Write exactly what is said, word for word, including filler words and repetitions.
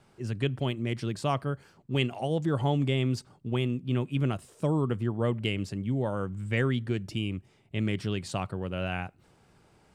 is a good point in Major League Soccer. Win all of your home games, win, you know, even a third of your road games, and you are a very good team in Major League Soccer, whether that